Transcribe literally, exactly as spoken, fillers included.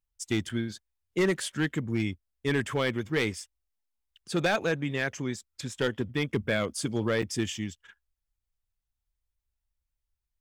States was inextricably intertwined with race. So that led me naturally to start to think about civil rights issues